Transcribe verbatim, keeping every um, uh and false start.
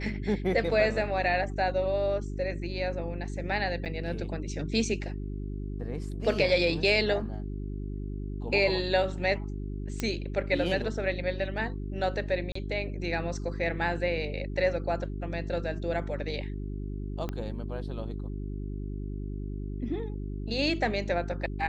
Te puedes Perdón. demorar hasta dos, tres días o una semana, dependiendo de tu ¿Qué? condición física, ¿Tres porque allá días? hay ¿Una hielo, semana? ¿Cómo, el- cómo? los met sí, porque los metros Hielo. sobre el nivel del mar no te permiten, digamos, coger más de tres o cuatro metros de altura por día. Ok, me parece lógico. Ujú. Y también te va a tocar